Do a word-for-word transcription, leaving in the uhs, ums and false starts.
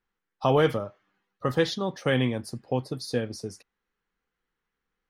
However, professional training and supportive services